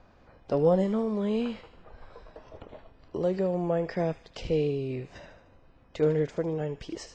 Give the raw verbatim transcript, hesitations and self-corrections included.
The one and only Lego Minecraft Cave. two hundred forty-nine pieces.